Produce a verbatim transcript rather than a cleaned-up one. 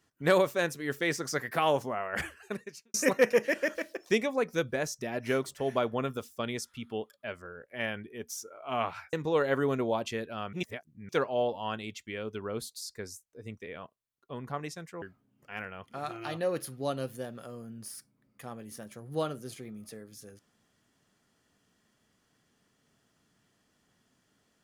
no offense, but your face looks like a cauliflower. And it's just like, think of like the best dad jokes told by one of the funniest people ever. And it's, uh, I implore everyone to watch it. Um, they're all on H B O, the roasts, because I think they own Comedy Central. I don't know. Uh, I don't know. I know it's one of them owns Comedy Central, one of the streaming services.